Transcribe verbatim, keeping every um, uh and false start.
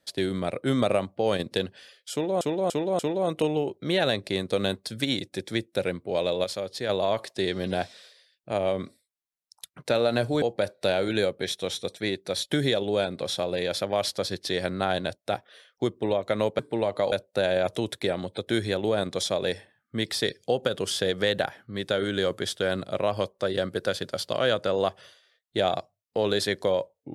Ymmärrän, ymmärrän pointin. Sulla on, sulla, on, sulla, on, sulla on tullut mielenkiintoinen twiitti Twitterin puolella, sä oot siellä aktiivinen. Ähm, tällainen huippuopettaja yliopistosta twiittasi tyhjän luentosaliin ja sä vastasit siihen näin, että huippuluokan opettaja ja tutkija, mutta tyhjä luentosali. Miksi opetus ei vedä, mitä yliopistojen rahoittajien pitäisi tästä ajatella ja olisiko